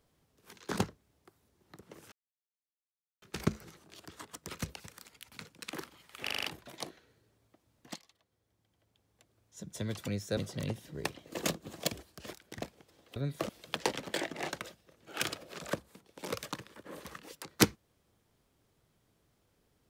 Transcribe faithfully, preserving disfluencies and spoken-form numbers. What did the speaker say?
September twenty-seventh, nineteen ninety-three.